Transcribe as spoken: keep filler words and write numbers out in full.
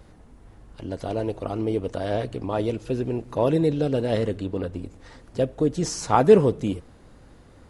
अल्लाह ताला ने कुरान में ये बताया है कि मा यल्फिज़ मिन कौलिन इल्ला लदैहि रक़ीबुन अतीद। जब कोई चीज़ सादिर होती है